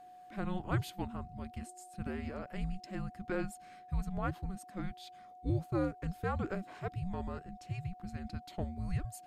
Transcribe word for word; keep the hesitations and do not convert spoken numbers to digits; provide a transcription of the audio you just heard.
panel. I'm Siobhan Hunt. My guests today are Amy Taylor-Kabbaz, who is a mindfulness coach, author and founder of Happy Mama, and T V presenter Tom Williams.